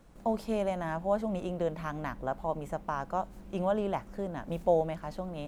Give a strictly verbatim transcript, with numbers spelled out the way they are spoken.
โอเคเลยนะเพราะว่าช่วงนี้อิงเดินทางหนักแล้วพอมีสปาก็อิงว่ารีแลกซ์ขึ้นอ่ะมีโปรไหมคะช่วงนี้